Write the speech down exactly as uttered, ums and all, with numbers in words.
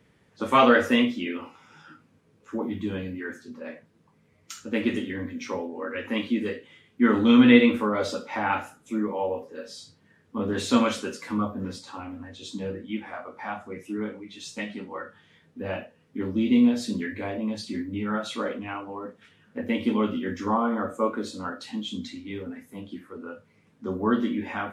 So Father, I thank you for what you're doing in the earth today. I thank you that you're in control, Lord. I thank you that you're illuminating for us a path through all of this. Lord, there's so much that's come up in this time, and I just know that you have a pathway through it. And we just thank you, Lord, that you're leading us and you're guiding us. You're near us right now, Lord. I thank you, Lord, that you're drawing our focus and our attention to you. And I thank you for the, the word that you have